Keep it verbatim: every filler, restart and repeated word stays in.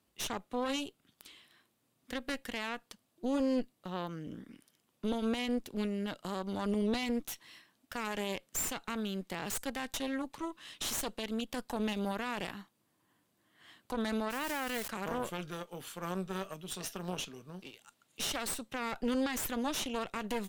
Și apoi trebuie creat un um, moment, un uh, monument care să amintească de acel lucru și să permită comemorarea. Comemorarea are ca un fel de ofrandă adusă strămoșilor, nu? Și asupra, nu numai strămoșilor, a, de,